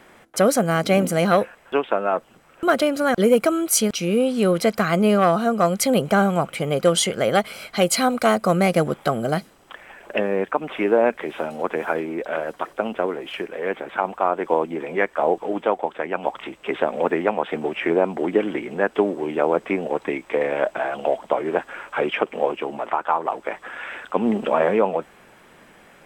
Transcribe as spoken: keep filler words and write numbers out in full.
早晨啊 James 你好。早晨啊。咁啊 James 咧，你哋今次主要即係帶呢個香港青年交響樂團嚟到雪梨咧，係參加一個咩嘅活動嘅咧？誒、呃，今次咧，其實我哋係誒特登走嚟雪梨咧，就係、是、參加呢個二零一九澳洲國際音樂節。其實我哋音樂事務處咧，每一年咧都會有一啲我哋嘅誒樂隊咧係出外做文化交流嘅。咁誒，因為我